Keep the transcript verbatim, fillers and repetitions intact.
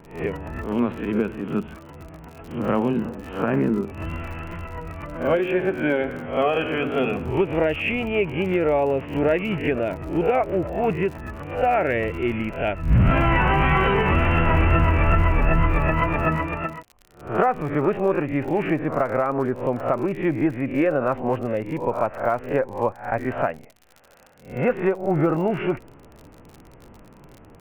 У нас ребята идут добровольно, сами идут. Товарищи офицеры, товарищи офицеры. Возвращение генерала Суровикина. Куда уходит старая элита? Здравствуйте, вы смотрите и слушаете программу «Лицом к событию». Без ви пи эн нас можно найти по подсказке в описании. Если у вернувших